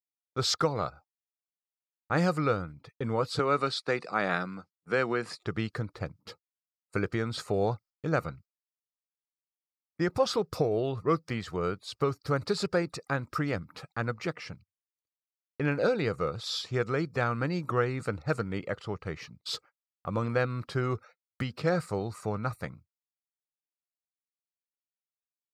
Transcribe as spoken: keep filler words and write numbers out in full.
The Scholar. I have learned, in whatsoever state I am, therewith to be content. Philippians four eleven. The Apostle Paul wrote these words both to anticipate and preempt an objection. In an earlier verse he had laid down many grave and heavenly exhortations, among them to be careful for nothing.